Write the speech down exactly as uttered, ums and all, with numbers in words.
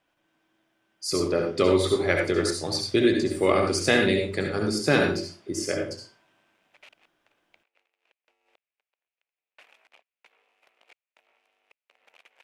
so that those who have the responsibility for understanding can understand, he said.